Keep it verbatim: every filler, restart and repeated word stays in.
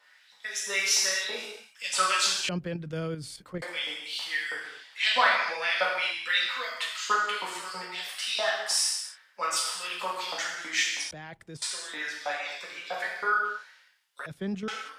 as they say. And so let's just jump into those quickly here. Headline Lambda bring corrupt crypto firm F T X wants political contributions back. This story is by Anthony Effinger. Effinger.